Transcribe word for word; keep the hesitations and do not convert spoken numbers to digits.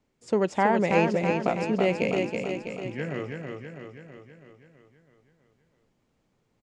So retirement age, age about two decades. Yeah, yeah, yeah, yeah, yeah.